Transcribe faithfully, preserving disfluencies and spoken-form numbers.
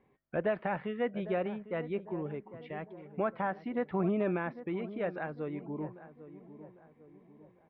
و در تحقیق دیگری در یک گروه کوچک ما تأثیر توهین محض به یکی از اعضای گروه